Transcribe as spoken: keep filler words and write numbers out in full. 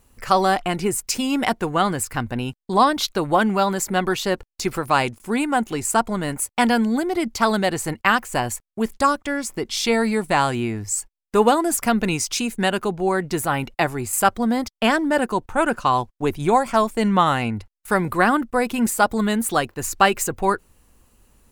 Cullen and his team at The Wellness Company launched the One Wellness membership to provide free monthly supplements and unlimited telemedicine access with doctors that share your values. The Wellness Company's Chief Medical Board designed every supplement and medical protocol with your health in mind. From groundbreaking supplements like the Spike Support